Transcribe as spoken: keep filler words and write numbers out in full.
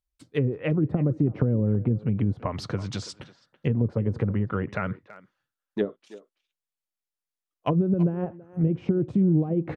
it, every time I see a trailer, it gives me goosebumps because it just it looks like it's going to be a great time. Yep. Yep. Other than that, make sure to like,